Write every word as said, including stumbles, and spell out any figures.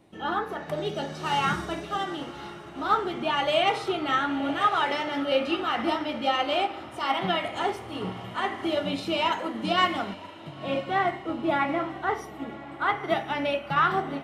अहं सप्तमी कक्षायां पठामि। मम विद्यालयस्य नाम मोना मॉडर्न अंग्रेजी माध्यम विद्यालय सारंगढ़ अस्ति। अद्य विषयः उद्यानम्। एतत् उद्यानम् अस्ति। अत्र अनेकाः